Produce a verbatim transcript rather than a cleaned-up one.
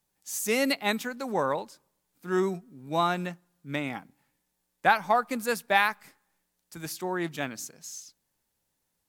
Sin entered the world through one man. That harkens us back to the story of Genesis.